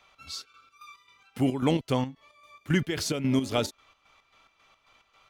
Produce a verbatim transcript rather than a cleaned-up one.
Pour longtemps, plus personne n'osera